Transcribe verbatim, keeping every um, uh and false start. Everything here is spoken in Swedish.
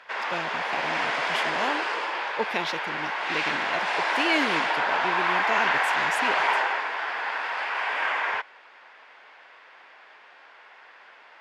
Så börjar man skära ner på personal och kanske till och med lägga ner. Och det är ju inte bra. Vi vill ju inte ha arbetslöshet.